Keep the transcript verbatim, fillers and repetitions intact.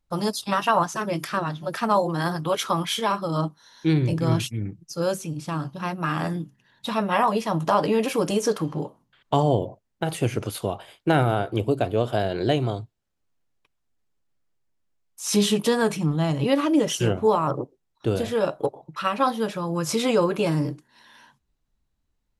从那个悬崖上往下面看嘛，就能看到我们很多城市啊和那嗯个嗯嗯。所有景象，就还蛮就还蛮让我意想不到的，因为这是我第一次徒步。哦，那确实不错。那你会感觉很累吗？其实真的挺累的，因为它那个斜是，坡啊，就对。是我爬上去的时候，我其实有一点。